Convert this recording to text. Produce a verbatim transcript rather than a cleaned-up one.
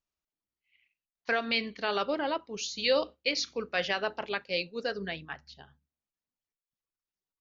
Però mentre elabora la poció és colpejada per la caiguda d'una imatge.